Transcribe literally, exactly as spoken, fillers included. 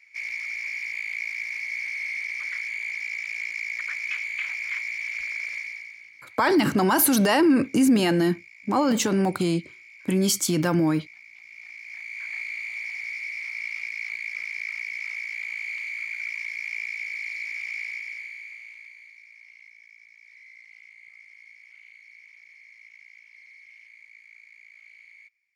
В спальнях, но мы осуждаем измены. Мало ли, что он мог ей принести домой.